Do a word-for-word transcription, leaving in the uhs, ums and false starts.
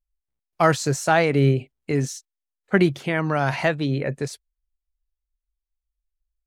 our society is pretty camera heavy at this